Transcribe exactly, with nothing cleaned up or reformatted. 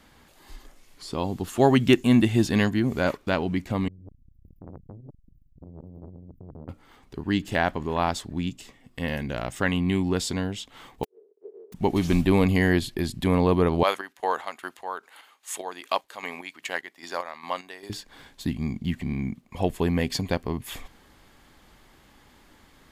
So before we get into his interview, that, that will be coming, the recap of the last week. And uh, for any new listeners, what, what we've been doing here is, is doing a little bit of a weather report, hunt report for the upcoming week. We try to get these out on Mondays, so you can you can hopefully make some type of